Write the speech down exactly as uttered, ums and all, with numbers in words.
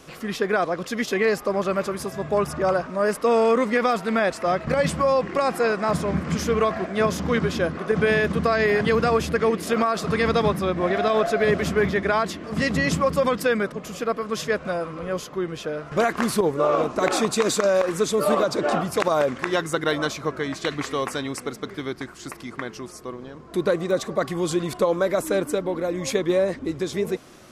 W chwili się gra, tak? Oczywiście nie jest to może mecz o Mistrzostwo Polski, ale no jest to równie ważny mecz, tak? Graliśmy o pracę naszą w przyszłym roku, nie oszukujmy się. Gdyby tutaj nie udało się tego utrzymać, to, to nie wiadomo co by było, nie wiadomo czy mielibyśmy gdzie grać. Wiedzieliśmy o co walczymy, uczucie na pewno świetne, no nie oszukujmy się. Brak mi słów, no tak się cieszę, zresztą słychać jak kibicowałem. Jak zagrali nasi hokeiści, jak byś to ocenił z perspektywy tych wszystkich meczów z Toruniem? Tutaj widać chłopaki włożyli w to mega serce, bo grali u siebie, mieli też więcej